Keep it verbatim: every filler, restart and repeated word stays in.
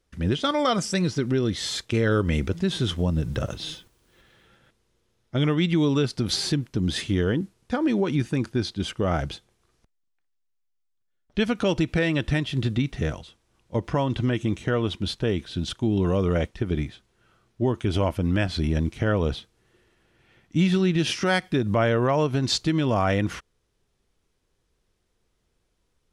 I mean, there's not a lot of things that really scare me, but this is one that does. I'm going to read you a list of symptoms here, and tell me what you think this describes. Difficulty paying attention to details, or prone to making careless mistakes in school or other activities. Work is often messy and careless. Easily distracted by irrelevant stimuli and